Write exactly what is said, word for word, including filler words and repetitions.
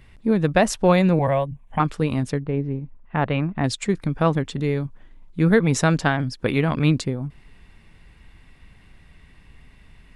"You are the best boy in the world," promptly answered Daisy, adding, as truth compelled her to do, "You hurt me sometimes, but you don't mean to."